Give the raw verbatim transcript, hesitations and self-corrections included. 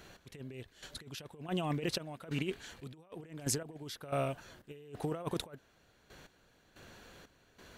gutembera twe gushaka umwanya wa mbere cyangwa wa kabiri uduha uburenganzira bwo gushika kuraba ko twa